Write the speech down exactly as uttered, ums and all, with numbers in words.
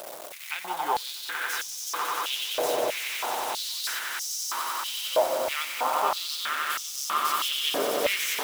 Améliorer.